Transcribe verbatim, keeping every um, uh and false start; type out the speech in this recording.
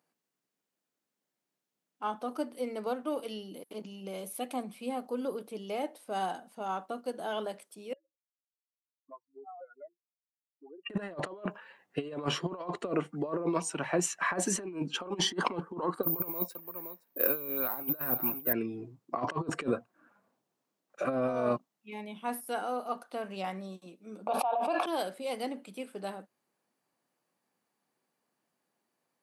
اعتقد ان برضو ال- ال- السكن فيها كله اوتيلات ف... فاعتقد اغلى كتير. مظبوط فعلا. وغير كده يعتبر هي مشهورة أكتر بره مصر، حاسس حاسس إن شرم الشيخ مشهورة أكتر بره مصر آه، عن دهب يعني، أعتقد كده. آه، اه يعني حاسة اه اكتر يعني، بس على فكرة في اجانب كتير في دهب.